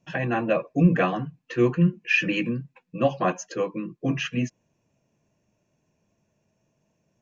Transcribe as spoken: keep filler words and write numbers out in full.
Nacheinander Ungarn, Türken, Schweden, nochmals Türken und schließlich